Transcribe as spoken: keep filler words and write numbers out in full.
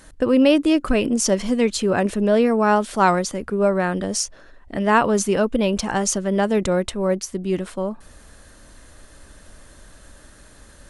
But we made the acquaintance of hitherto unfamiliar wild flowers that grew around us, and that was the opening to us of another door towards the beautiful.